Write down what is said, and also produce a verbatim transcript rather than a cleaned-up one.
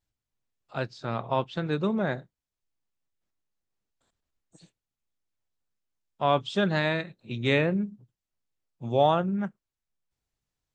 अच्छा, ऑप्शन दे दूं मैं? ऑप्शन है येन, वॉन,